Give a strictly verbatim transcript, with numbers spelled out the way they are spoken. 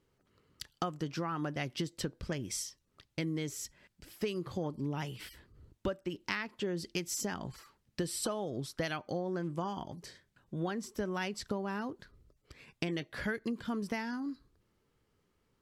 of the drama that just took place in this thing called life. But the actors itself, the souls that are all involved, once the lights go out and the curtain comes down,